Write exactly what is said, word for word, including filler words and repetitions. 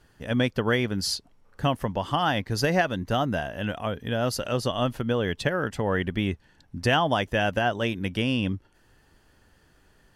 and make the Ravens come from behind, because they haven't done that. And uh, you know, it was, it was an unfamiliar territory to be down like that that late in the game.